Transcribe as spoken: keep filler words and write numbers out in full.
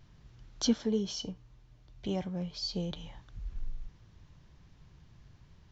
тифлиси первая серия